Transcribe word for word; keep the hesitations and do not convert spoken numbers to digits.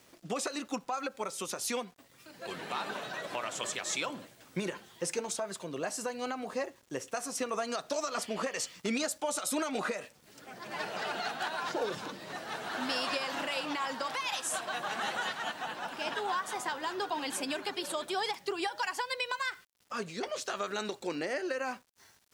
Voy a salir culpable por asociación. ¿Culpable? ¿Por asociación? Mira, es que no sabes, cuando le haces daño a una mujer, le estás haciendo daño a todas las mujeres. Y mi esposa es una mujer. Oh. Miguel Reinaldo Pérez. ¿Qué tú haces hablando con el señor que pisoteó y destruyó el corazón de mi mamá? Ay, yo no estaba hablando con él, era...